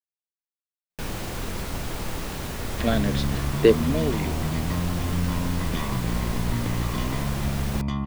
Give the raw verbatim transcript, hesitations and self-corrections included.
planets, they move.